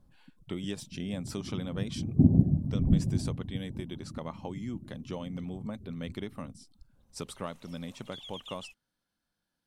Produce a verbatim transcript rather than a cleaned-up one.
to E S G and social innovation. Don't miss this opportunity to discover how you can join the movement and make a difference. Subscribe to the Nature Pact podcast